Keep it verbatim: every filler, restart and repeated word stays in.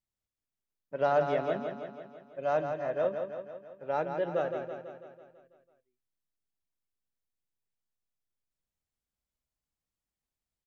राग यमन, राग भैरव, राग दरबारी।